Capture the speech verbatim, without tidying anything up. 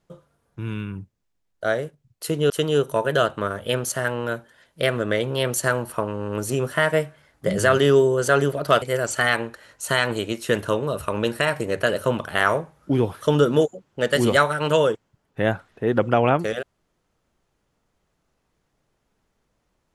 Ừ. Đấy, chứ như chứ như có cái đợt mà em sang em với mấy anh em sang phòng gym khác ấy để giao Ừ. lưu giao lưu võ thuật, thế là sang sang thì cái truyền thống ở phòng bên khác thì người ta lại không mặc áo, Ui rồi. không đội mũ, người ta Ui chỉ rồi. đeo găng thôi. Thế à? Thế đấm đau lắm. Thế